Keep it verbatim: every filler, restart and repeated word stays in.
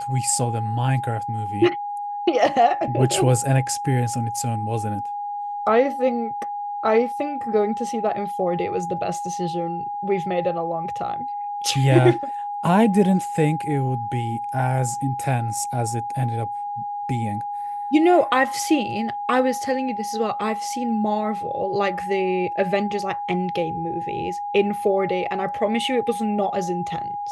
we saw the Minecraft movie, Yeah. which was an experience on its own, wasn't it? I think I think going to see that in four D was the best decision we've made in a long time. Yeah, I didn't think it would be as intense as it ended up being. You know, I've seen, I was telling you this as well, I've seen Marvel, like the Avengers, like Endgame movies in four D, and I promise you it was not as intense.